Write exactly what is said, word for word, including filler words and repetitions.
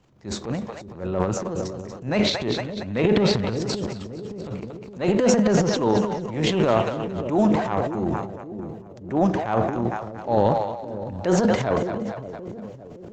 తీసుకొని వెళ్ళవలసి వస్తుంది. Next negative sentences. Negative sentences లో యూజువల్గా don't have to, don't have to or doesn't have to